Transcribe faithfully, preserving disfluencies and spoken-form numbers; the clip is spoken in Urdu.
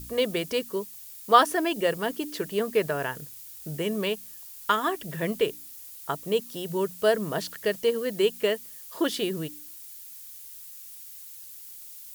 اپنے بیٹے کو موسم گرما کی چھٹیوں کے دوران دن میں آٹھ گھنٹے اپنے کی بورڈ پر مشق کرتے ہوئے دیکھ کر خوشی ہوئی۔